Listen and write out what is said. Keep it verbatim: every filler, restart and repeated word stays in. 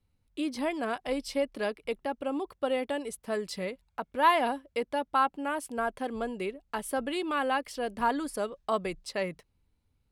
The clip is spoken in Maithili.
ई झरना एहि क्षेत्रक एकटा प्रमुख पर्यटन स्थल छै आ प्रायः एतय पापनासनाथर मन्दिर आ सबरीमालाक श्रद्धालुसब अबैत छथि।